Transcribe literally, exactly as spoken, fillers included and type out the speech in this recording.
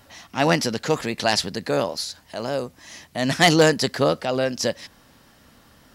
I went to the cookery class with the girls, hello, and I learned to cook, I learned to